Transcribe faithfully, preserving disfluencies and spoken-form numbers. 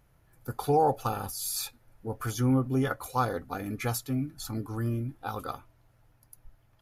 The chloroplasts were presumably acquired by ingesting some green alga.